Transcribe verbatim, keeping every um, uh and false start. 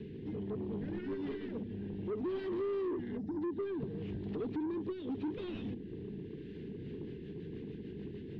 Recule même pas, recule pas.